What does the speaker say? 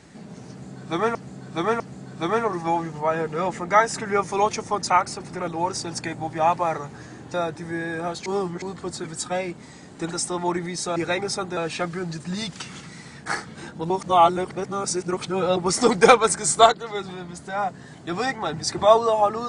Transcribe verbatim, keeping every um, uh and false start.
Hvad mener, hvad mener, hvad mener du, hvor vi er på vej hernede? For en gang skal vi have fået lov til at få en taxa for det der lorteselskab, hvor vi arbejder. Der, de vil have stået ude på T V tre. Den der sted, hvor de viser, de ringer sådan der Champions League. Og nu er alle lidt noget, så er det nok noget, der man skal snakke med, hvis det er. Jeg ved ikke, man. Vi skal bare ud og holde ud.